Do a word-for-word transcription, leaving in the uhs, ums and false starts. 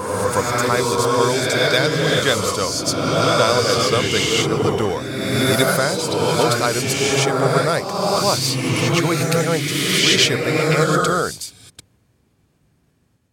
From timeless pearls to dazzling gemstones, Blue Nile had something you'll adore. Need it fast? Most items can ship overnight. Plus, enjoy guaranteed free shipping and returns.